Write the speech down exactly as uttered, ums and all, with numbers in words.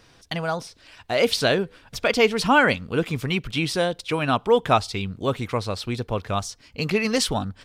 Anyone else? Uh, if so, Spectator is hiring. We're looking for a new producer to join our broadcast team working across our suite of podcasts, including this one.